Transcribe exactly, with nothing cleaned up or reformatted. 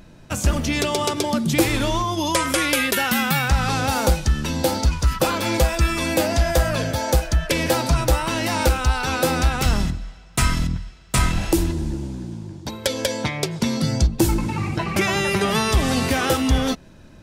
Tirou amor, tirou vida.